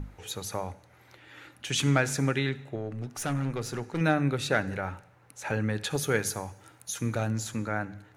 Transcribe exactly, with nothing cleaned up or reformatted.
주옵소서. 주신 말씀을 읽고 묵상한 것으로 끝나는 것이 아니라 삶의 처소에서 순간순간